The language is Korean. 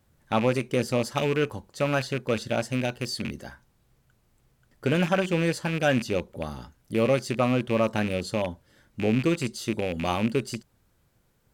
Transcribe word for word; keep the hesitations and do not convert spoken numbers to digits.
아버지께서 사울을 걱정하실 것이라 생각했습니다. 그는 하루 종일 산간 지역과 여러 지방을 돌아다녀서 몸도 지치고 마음도 지치고